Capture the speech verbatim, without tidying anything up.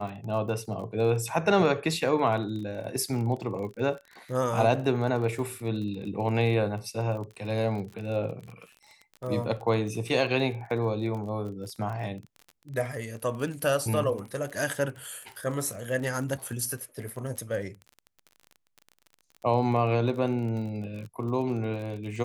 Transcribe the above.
يعني نقعد اسمع وكده. بس حتى انا ما بركزش قوي مع ال- اسم المطرب او كده، اه على اه قد ما انا بشوف ال- الاغنيه نفسها والكلام وكده بيبقى اه كويس. في اغاني حلوه ليهم قوي بسمعها يعني. ده حقيقة. طب انت يا اسطى لو مم. قلت لك اخر خمس اغاني عندك في لستة التليفون هتبقى ايه؟ هم غالبا كلهم ل- لجو